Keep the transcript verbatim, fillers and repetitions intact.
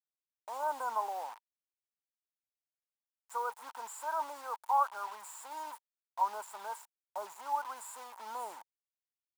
and in the Lord. So if you consider me your partner, receive Onesimus as you would receive me.